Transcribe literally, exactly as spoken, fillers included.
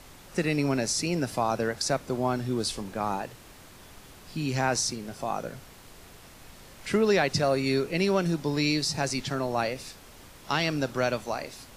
that anyone has seen the Father except the one who is from God. He has seen the Father. Truly I tell you, anyone who believes has eternal life. I am the bread of life.